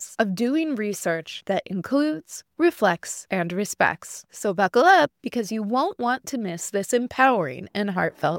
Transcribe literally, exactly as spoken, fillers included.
process of doing research that includes, reflects, and respects. So buckle up, because you won't want to miss this empowering and heartfelt